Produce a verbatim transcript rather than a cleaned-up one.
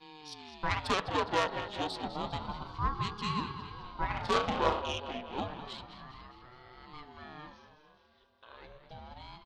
Talk about that just a movie. Me too. Talk about